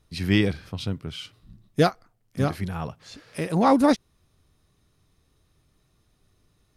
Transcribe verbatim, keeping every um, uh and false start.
Iets weer van Sampras. Ja. In ja. de finale. En hoe oud was je?